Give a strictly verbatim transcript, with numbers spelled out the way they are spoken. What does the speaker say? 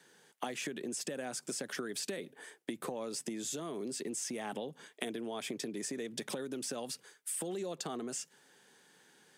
I should instead ask the Secretary of State, because these zones in Seattle and in Washington, D C, they've declared themselves fully autonomous